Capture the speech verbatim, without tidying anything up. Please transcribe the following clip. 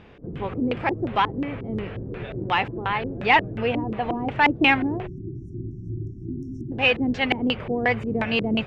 Well, can they press a button and it's Wi-Fi? Yep, we have the Wi-Fi camera. Pay attention to any cords. You don't need anything